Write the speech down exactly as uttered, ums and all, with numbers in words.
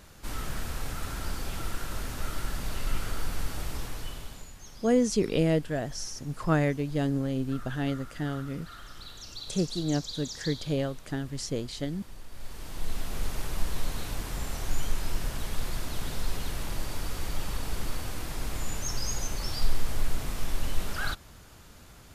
"What is your address?" inquired a young lady behind the counter, taking up the curtailed conversation.